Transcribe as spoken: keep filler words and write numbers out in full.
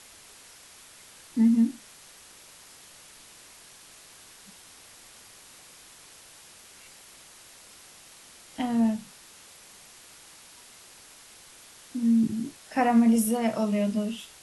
Hı hı. Evet. Hmm, karamelize oluyordur.